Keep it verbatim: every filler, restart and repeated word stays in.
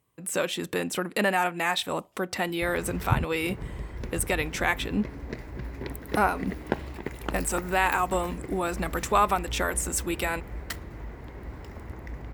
So she's been sort of in and out of Nashville for ten years and finally is getting traction. Um, and so that album was number twelve on the charts this weekend.